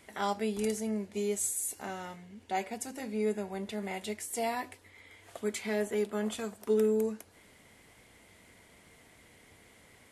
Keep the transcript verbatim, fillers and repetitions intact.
I'll be using these um, Die Cuts with a View, the Winter Magic Stack, which has a bunch of blue